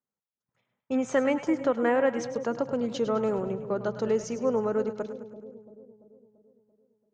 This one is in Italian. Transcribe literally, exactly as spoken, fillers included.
Inizialmente il torneo era disputato con il girone unico, dato l'esiguo numero di partite.